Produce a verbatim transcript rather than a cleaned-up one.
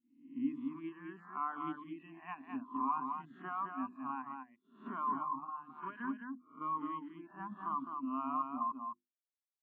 These tweeters are retweeting at the Austin Show. That's my show on Twitter. Go retweet them from some love.